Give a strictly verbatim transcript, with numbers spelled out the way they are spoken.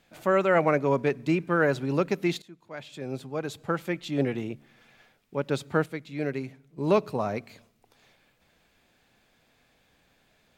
Further, I want to go a bit deeper as we look at these two questions. What is perfect unity? What does perfect unity look like?